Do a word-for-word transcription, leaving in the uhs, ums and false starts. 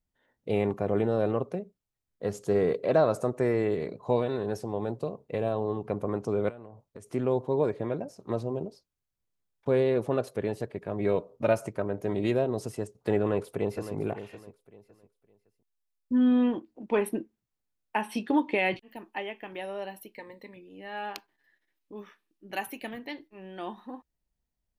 en Carolina del Norte. Este, era bastante joven en ese momento, era un campamento de verano, estilo Juego de Gemelas, más o menos. Fue, fue una experiencia que cambió drásticamente mi vida. No sé si has tenido una experiencia similar. Mm, pues así como que haya, cam- haya cambiado drásticamente mi vida, uf, drásticamente no.